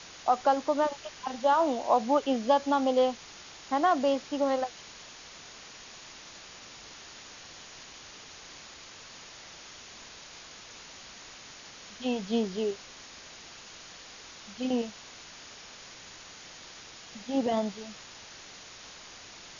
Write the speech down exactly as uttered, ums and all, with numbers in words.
और कल को मैं उनके घर जाऊं और वो इज्जत ना मिले, है ना, बेइज्जती होने लगे। जी जी जी। जी जी बहन जी।